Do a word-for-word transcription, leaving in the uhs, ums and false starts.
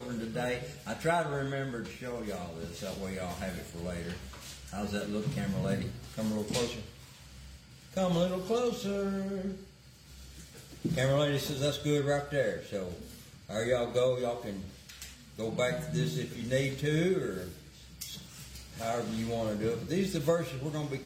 Today, I try to remember to show y'all this, that way y'all have it for later. How's that look, camera lady? Come a little closer. Come a little closer. Camera lady says that's good right there. So, there y'all go. Y'all can go back to this if you need to, or however you want to do it. But these are the verses we're going to be